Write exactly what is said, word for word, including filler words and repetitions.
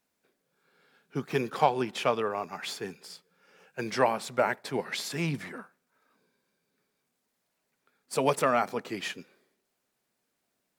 who can call each other on our sins and draw us back to our Savior. So what's our application?